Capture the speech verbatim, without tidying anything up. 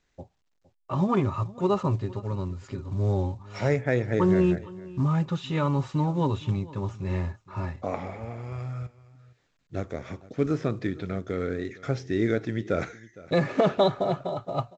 青森の八甲田山っていうところなんですけれども、はいはいはいはいここにはい。毎年あのスノーボードしに行ってますね。はい。ああ、なんか八甲田山っていうとなんかかつて映画で見た